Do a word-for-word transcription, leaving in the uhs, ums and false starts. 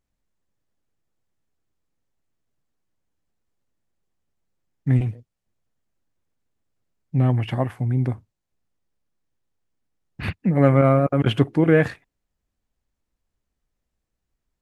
مين؟ لا مش عارفه مين ده. انا أنا مش دكتور يا اخي.